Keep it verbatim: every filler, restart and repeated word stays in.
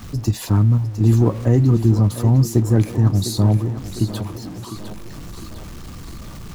Des femmes, les voix aigres des enfants s'exaltèrent ensemble, étourdies.